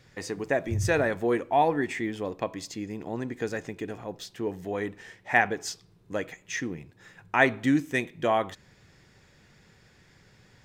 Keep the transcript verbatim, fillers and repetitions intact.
I said, with that being said, I avoid all retrieves while the puppy's teething only because I think it helps to avoid habits like chewing. I do think dogs